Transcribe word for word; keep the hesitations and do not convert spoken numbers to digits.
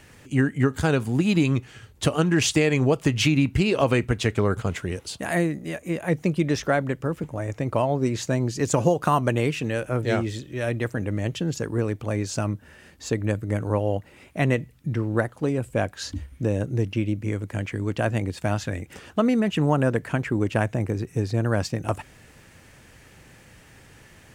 You're you're kind of leading to understanding what the G D P of a particular country is. I, I think you described it perfectly. I think all of these things, it's a whole combination of yeah. these uh, different dimensions that really plays some significant role, and it directly affects the, the G D P of a country, which I think is fascinating. Let me mention one other country which I think is, is interesting. Of